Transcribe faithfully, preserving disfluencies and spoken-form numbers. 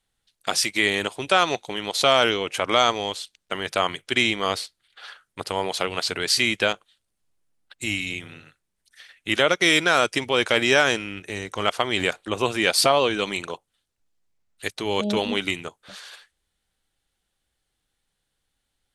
Así que nos juntamos, comimos algo, charlamos, también estaban mis primas, nos tomamos alguna cervecita y, y la verdad que nada, tiempo de calidad en, eh, con la familia, los dos días, sábado y domingo. Estuvo, estuvo muy lindo.